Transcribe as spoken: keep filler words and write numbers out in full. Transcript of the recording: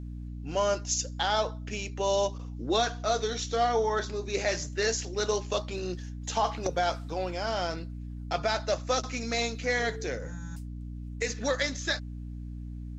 months out, people. What other Star Wars movie has this little fucking talking about going on about the fucking main character? Is we're in set.